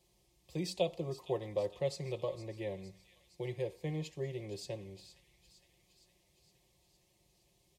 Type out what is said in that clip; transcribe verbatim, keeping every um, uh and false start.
Please stop the recording by pressing the button again when you have finished reading the sentence.